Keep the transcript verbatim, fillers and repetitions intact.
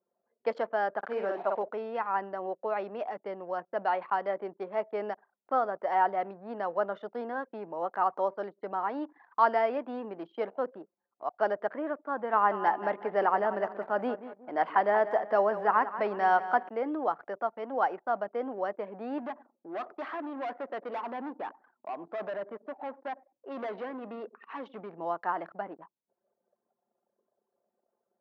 كشف تقرير حقوقي عن وقوع مئة وسبع حالات انتهاك طالت إعلاميين وناشطين في مواقع التواصل الاجتماعي على يد ميليشيا الحوثي. وقال التقرير الصادر عن مركز الإعلام الاقتصادي إن الحالات توزعت بين قتل واختطاف وإصابة وتهديد واقتحام المؤسسات الإعلامية ومصادرة الصحف إلى جانب حجب المواقع الإخبارية.